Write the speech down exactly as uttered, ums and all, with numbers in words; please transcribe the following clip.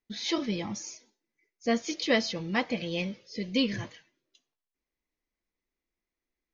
sous surveillance, sa situation matérielle se dégrada.